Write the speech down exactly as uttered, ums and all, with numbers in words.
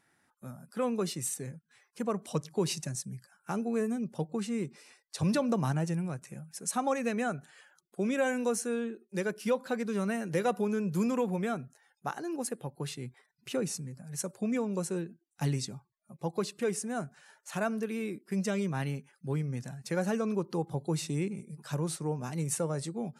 어, 그런 것이 있어요. 그게 바로 벚꽃이지 않습니까? 한국에는 벚꽃이 점점 더 많아지는 것 같아요. 그래서 삼월이 되면 봄이라는 것을 내가 기억하기도 전에 내가 보는 눈으로 보면 많은 곳에 벚꽃이 피어 있습니다. 그래서 봄이 온 것을 알리죠. 벚꽃이 피어 있으면 사람들이 굉장히 많이 모입니다. 제가 살던 곳도 벚꽃이 가로수로 많이 있어가지고